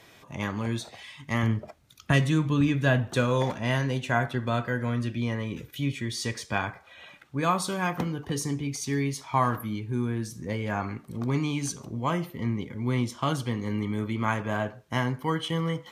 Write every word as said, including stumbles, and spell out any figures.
antlers. And I do believe that Doe and a Tractor Buck are going to be in a future six-pack. We also have from the Piston Peak series Harvey, who is a um, Winnie's wife in the Winnie's husband in the movie. My bad. And unfortunately,